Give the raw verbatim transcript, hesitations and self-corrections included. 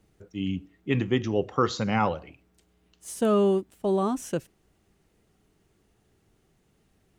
the individual personality. So philosophy